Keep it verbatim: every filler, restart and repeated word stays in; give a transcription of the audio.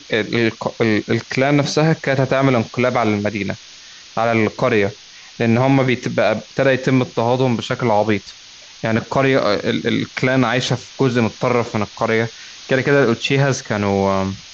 ال- ال- ال- الكلان نفسها كانت هتعمل انقلاب على المدينة، على القرية، لأن هم بيتبقى ابتدى يتم اضطهادهم بشكل عبيط. يعني القرية ال- الكلان عايشة في جزء متطرف من القرية. كده كده الأوتشيهاز كانوا